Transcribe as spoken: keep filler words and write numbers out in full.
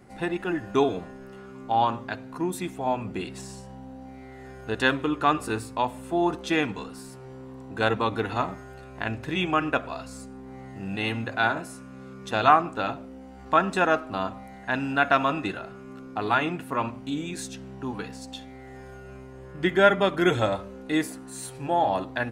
spherical dome on a cruciform base. The temple consists of four chambers, Garbhagriha, and three mandapas, named as Chalanta, Pancharatna, and Natamandira, aligned from east to west. The Garbhagriha is small and